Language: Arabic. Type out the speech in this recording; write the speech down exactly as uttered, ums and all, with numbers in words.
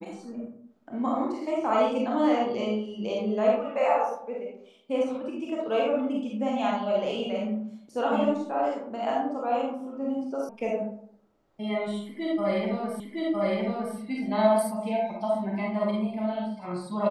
ماشي. ما مامتِك خايفة عليكِ، إنما ال ال العيب والباقي على صاحبتِك. هي صاحبتِك دي كانت قريبة منِّك جدًا يعني والّا إيه؟ لإن بصراحة ده مش فعل بني آدمة طبيعية المفروض إن أنتِ تثقي كده. هي مش فكرة قريبة، بس فكرة قريبة بس فكرة إن أنا واثقة فيها وحاطاها في المكان ده، وإن هي كمان ردِّت على الصورة